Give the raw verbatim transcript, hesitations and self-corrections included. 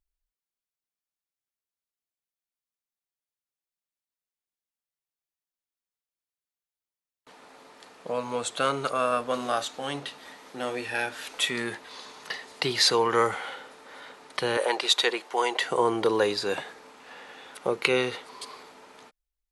Almost done. Uh, one last point. Now we have to desolder the anti-static point on the laser. Okay.